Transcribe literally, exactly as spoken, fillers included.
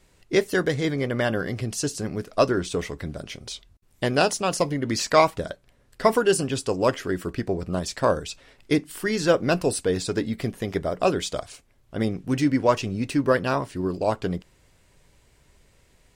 if they're behaving in a manner inconsistent with other social conventions. And that's not something to be scoffed at. Comfort isn't just a luxury for people with nice cars. It frees up mental space so that you can think about other stuff. I mean, would you be watching YouTube right now if you were locked in a